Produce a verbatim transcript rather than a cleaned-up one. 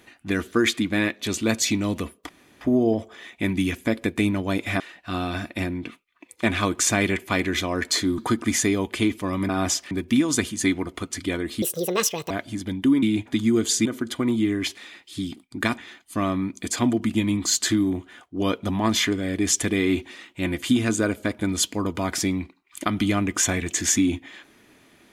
Their first event just lets you know the pool and the effect that Dana White had, uh, and and how excited fighters are to quickly say okay for him and us. And the deals that he's able to put together. He, he's, he's a master at that. He's been doing the, the U F C for twenty years. He got from its humble beginnings to what the monster that it is today. And if he has that effect in the sport of boxing, I'm beyond excited to see